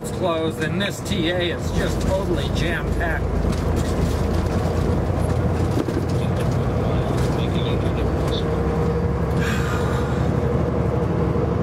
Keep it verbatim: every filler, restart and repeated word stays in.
It's closed, and this T A is just totally jam-packed.